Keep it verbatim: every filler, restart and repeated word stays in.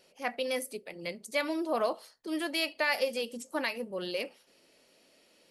Happiness dependent. যেমন ধরো, তুমি যদি একটা, এই যে কিছুক্ষণ আগে বললে